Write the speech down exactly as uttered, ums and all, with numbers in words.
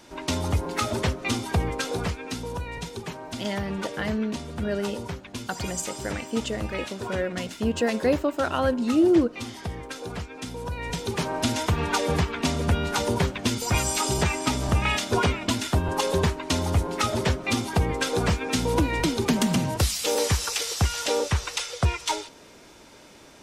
And I'm really optimistic for my future and grateful for my future and grateful for all of you.